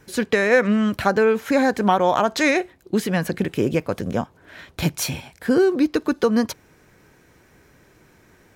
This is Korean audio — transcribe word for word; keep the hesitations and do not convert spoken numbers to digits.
했을 때 음, 다들 후회하지 마라. 알았지? 웃으면서 그렇게 얘기했거든요. 대체 그 밑도 끝도 없는